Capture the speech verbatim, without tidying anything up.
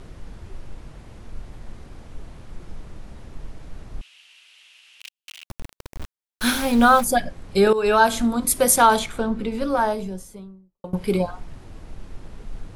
Ai, nossa, eu, eu acho muito especial, acho que foi um privilégio, assim, como criança.